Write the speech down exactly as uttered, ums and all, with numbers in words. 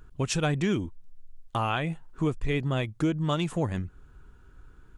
What should I do? I, who have paid my good money for him.